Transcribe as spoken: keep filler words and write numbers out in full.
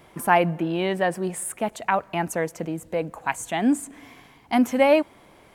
Alongside these as we sketch out answers to these big questions. And today,